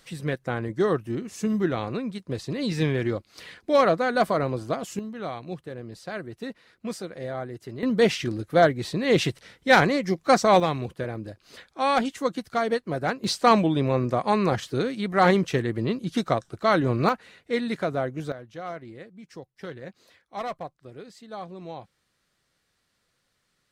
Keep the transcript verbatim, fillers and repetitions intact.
hizmetlerini gördüğü Sümbül Ağa'nın gitmesine izin veriyor. Bu arada laf aramızda Sümbül Ağa muhteremin serveti Mısır eyaletinin beş yıllık vergisine eşit. Yani cukka sağlam muhteremde. Ağa hiç vakit kaybetmeden İstanbul limanında anlaştığı İbrahim Çelebi'nin iki katlı kalyonla elli kadar güzel cariye, birçok köle, Arap atları, silahlı muhafız